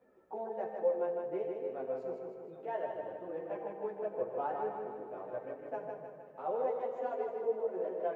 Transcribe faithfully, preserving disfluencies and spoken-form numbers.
con la forma de evaluación. Y cada asignatura está compuesta por varios resultados de aprendizaje. Ahora ya sabes cómo redactar